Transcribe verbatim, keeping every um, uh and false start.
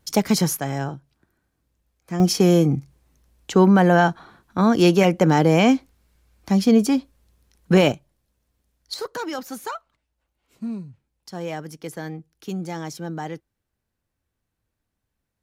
시작하셨어요. 당신 좋은 말로 어? 얘기할 때 말해. 당신이지? 왜? 술값이 없었어? 음. 저희 아버지께서는 긴장하시면 말을